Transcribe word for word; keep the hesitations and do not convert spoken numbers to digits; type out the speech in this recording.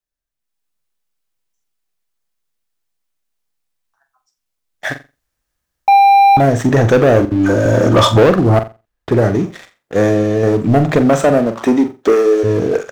انا يا سيدي هتابع ال- الاخبار وهعمل عليه. آه، ممكن مثلا ابتدي